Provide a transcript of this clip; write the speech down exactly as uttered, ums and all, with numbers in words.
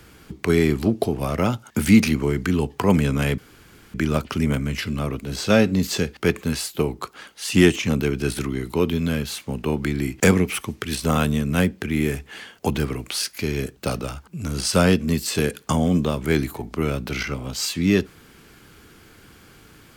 epopeje Vukovara vidljivo je bilo promjena je bila klime međunarodne zajednice. petnaestog siječnja devedeset druge godine smo dobili europsko priznanje najprije od Europske tada zajednice, a onda velikog broja država svijeta.